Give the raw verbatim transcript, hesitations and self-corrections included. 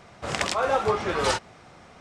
Hala boş yere var.